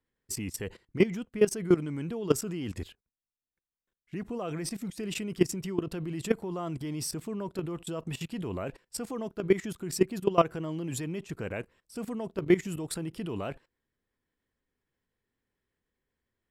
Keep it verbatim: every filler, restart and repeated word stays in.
ise mevcut piyasa görünümünde olası değildir. Ripple agresif yükselişini kesintiye uğratabilecek olan geniş sıfır nokta dört yüz altmış iki dolar, sıfır nokta beş yüz kırk sekiz dolar kanalının üzerine çıkarak sıfır nokta beş yüz doksan iki dolar,